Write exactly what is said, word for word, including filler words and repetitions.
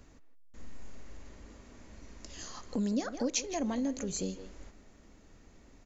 у меня очень нормально друзей